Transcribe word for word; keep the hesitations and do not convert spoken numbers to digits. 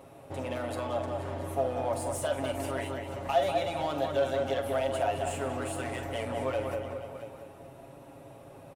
in Arizona for since seventy-three. I think anyone that doesn't get a franchise is sure wish they get paid more.